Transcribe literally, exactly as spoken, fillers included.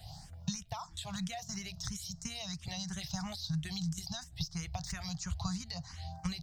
L'État, sur le gaz et l'électricité, avec une année de référence deux mille dix-neuf, puisqu'il n'y avait pas de fermeture Covid, on est